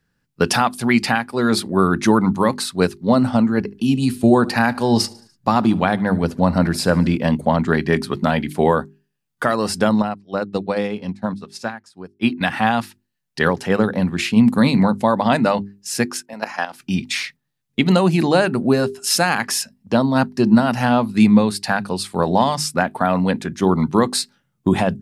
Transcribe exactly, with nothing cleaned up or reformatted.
The top three tacklers were Jordan Brooks with one hundred eighty-four tackles, Bobby Wagner with one hundred seventy, and Quandre Diggs with ninety-four. Carlos Dunlap led the way in terms of sacks with eight and a half. Darrell Taylor and Rasheem Green weren't far behind, though, six and a half each. Even though he led with sacks, Dunlap did not have the most tackles for a loss. That crown went to Jordan Brooks, who had